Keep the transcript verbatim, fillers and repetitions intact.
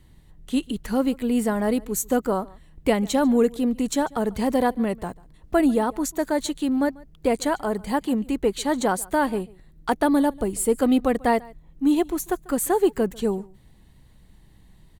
की इथं विकली जाणारी पुस्तकं त्यांच्या मूळ किंमतीच्या अर्ध्या दरात मिळतात, पण या पुस्तकाची किंमत त्याच्या अर्ध्या किंमतीपेक्षा जास्त आहे. आता मला पैसे कमी पडतायत, मी हे पुस्तक कसं विकत घेऊ?